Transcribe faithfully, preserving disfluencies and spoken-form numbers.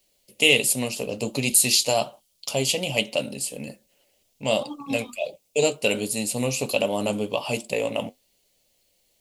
で、その人が独立した会社に入ったんですよね。まあ、なんか、ここだったら別にその人から学べば入ったようなも